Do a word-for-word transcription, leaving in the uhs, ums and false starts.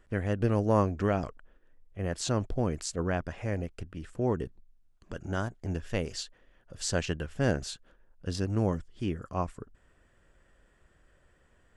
There had been a long drought, and at some points the Rappahannock could be forded, but not in the face of such a defense as the North here offered.